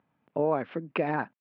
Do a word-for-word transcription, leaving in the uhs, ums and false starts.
Oh, I forgot.